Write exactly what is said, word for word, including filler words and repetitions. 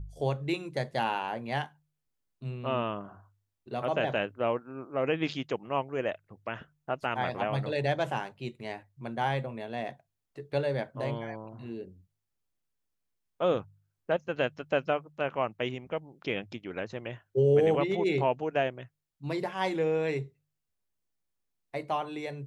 โคดดิ้งจ๋าๆอย่างเงี้ยอืมอ่าแล้วก็แบบแล้วแต่แต่เราเราได้ดีกรีจบนอกด้วยแหละถูกปะถ้าตามใช่หลักครับมันก็แล้วอะเนาะเลยได้ภาษาอังกฤษไงมันได้ตรงเนี้ยแหละก็เลยแบบอ๋ได้ง่ายกว่าคนออื่นเออแล้วแต่แต่แต่แต่แต่แต่ก่อนไปฮิมก็เก่งอังกฤษอยู่แล้วใช่ไหมโอ้หมายถึงว่าพี่พูดพอพูดได้ไหมไม่ได้เลยไอตอนเรียน